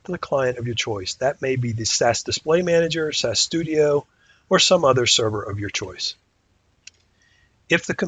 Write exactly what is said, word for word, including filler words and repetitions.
to the client of your choice. That may be the SaaS Display Manager, SaaS Studio, or some other server of your choice. If the